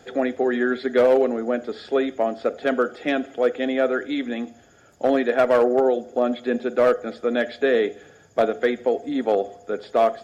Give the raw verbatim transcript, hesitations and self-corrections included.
twenty-four years ago when we went to sleep on September tenth like any other evening, only to have our world plunged into darkness the next day by the fateful evil that stalks